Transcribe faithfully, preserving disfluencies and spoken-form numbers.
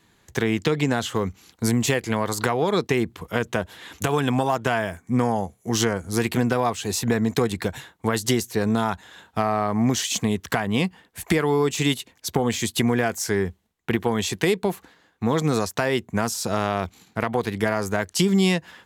Итоги нашего замечательного разговора. Тейп — это довольно молодая, но уже зарекомендовавшая себя методика воздействия на э, мышечные ткани. В первую очередь, с помощью стимуляции при помощи тейпов можно заставить нас э, работать гораздо активнее,